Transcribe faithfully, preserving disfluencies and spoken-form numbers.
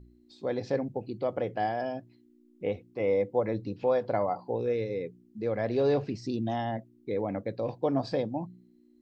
suele ser un poquito apretada este, por el tipo de trabajo de, de horario de oficina que, bueno, que todos conocemos.